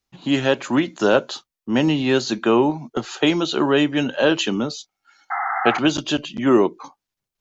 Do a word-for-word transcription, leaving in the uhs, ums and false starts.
He had read that, many years ago, a famous Arabian alchemist had visited Europe.